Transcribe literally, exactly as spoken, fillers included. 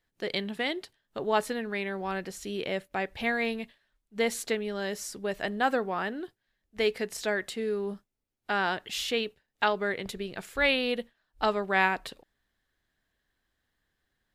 the infant, but Watson and Rayner wanted to see if by pairing this stimulus with another one, they could start to uh, shape Albert into being afraid of a rat.